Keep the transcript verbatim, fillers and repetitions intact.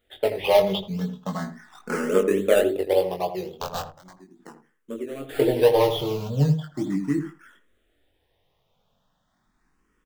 Stanislav também. Uh, eu quero que agora uma nova edição. Mas eu acho que é um balanço muito positivo.